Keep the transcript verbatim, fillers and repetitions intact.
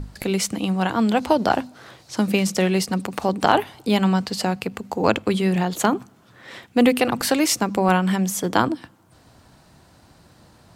Du ska lyssna in våra andra poddar som finns där du lyssnar på poddar genom att du söker på Gård och djurhälsan. Men du kan också lyssna på vår hemsida